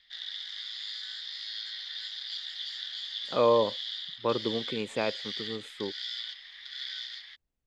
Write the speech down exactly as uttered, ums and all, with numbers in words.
اه، برضه ممكن يساعد في امتصاص الصوت.